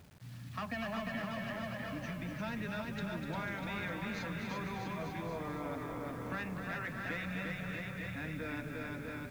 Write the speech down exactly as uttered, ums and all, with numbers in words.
How can I help you? Would you be kind enough to wire me a recent photo of your uh, friend Eric Damien and uh, uh,